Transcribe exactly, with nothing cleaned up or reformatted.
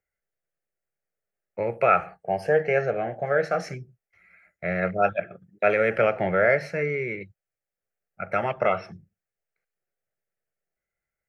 Opa, com certeza, vamos conversar sim. É, valeu, valeu aí pela conversa e até uma próxima.